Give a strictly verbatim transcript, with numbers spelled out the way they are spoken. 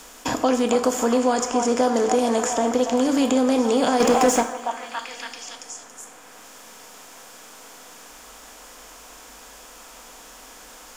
और वीडियो को fully watch कीजिएगा। मिलते हैं नेक्स्ट टाइम फिर एक न्यू वीडियो में न्यू आइडिया के साथ।